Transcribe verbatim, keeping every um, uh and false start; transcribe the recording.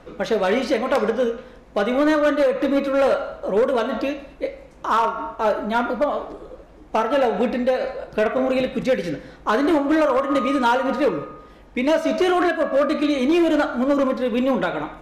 പക്ഷേ വഴി എങ്ങോട്ടാണ് വിടുന്നത്? പതിമൂന്ന് പോയിൻറ്റ് എട്ട് മീറ്ററുള്ള റോഡ് വന്നിട്ട് ആ ഞാൻ ഇപ്പോൾ പറഞ്ഞല്ലോ വീട്ടിൻ്റെ കിടപ്പുമുറിയിൽ കുറ്റിയടിച്ചത്, അതിൻ്റെ മുമ്പുള്ള റോഡിൻ്റെ വീതി നാല് മീറ്ററേ ഉള്ളൂ. പിന്നെ സിറ്റി റോഡിലൊക്കെ പോർട്ടിക്കലി ഇനിയും ഒരു മുന്നൂറ് മീറ്റർ പിന്നെയും ഉണ്ടാക്കണം.